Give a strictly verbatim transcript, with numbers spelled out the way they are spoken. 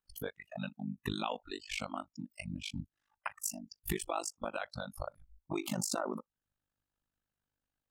wirklich einen unglaublich charmanten englischen Akzent. Viel Spaß bei der aktuellen Folge. We can start with